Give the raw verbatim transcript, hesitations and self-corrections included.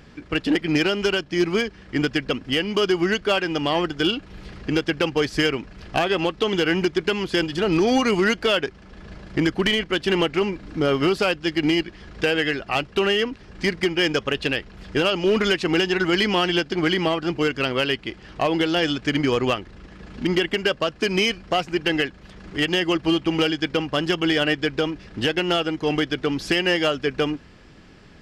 பிரச்சனைக்கு நிரந்தர தீர்வு இந்த திட்டம். எண்பது விழுக்காடு இந்த மாவட்டத்தில் இந்த திட்டம் போய் சேரும். ஆக மொத்தம் இந்த ரெண்டு திட்டமும் சேர்ந்துச்சுன்னா நூறு விழுக்காடு இந்த குடிநீர் பிரச்சனை மற்றும் விவசாயத்துக்கு நீர் தேவைகள் அத்துணையும் தீர்க்கின்ற இந்த பிரச்சனை. இதனால் மூன்று லட்சம் இளைஞர்கள் வெளி மாநிலத்துக்கும் வெளி மாவட்டத்துக்கும் போயிருக்கிறாங்க வேலைக்கு. அவங்க எல்லாம் இதில் திரும்பி வருவாங்க. இங்கே இருக்கின்ற பத்து நீர் பாச திட்டங்கள், எண்ணெய்கோல் புது தும்பலி திட்டம், பஞ்சபலி அணை திட்டம், ஜெகநாதன் கோம்பை திட்டம், சேனேகால் திட்டம்,